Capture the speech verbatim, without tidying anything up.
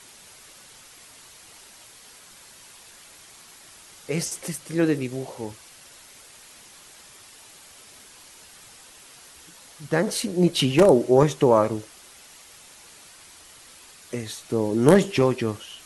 Este estilo de dibujo. Danshi Nichijou o es Toaru. Esto no es JoJo's.